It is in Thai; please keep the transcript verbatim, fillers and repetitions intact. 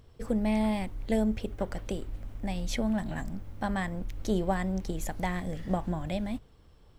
ที่คุณแม่เริ่มผิดปกติในช่วงหลังๆประมาณกี่วันกี่สัปดาห์เอ่ยบอกหมอได้ไหม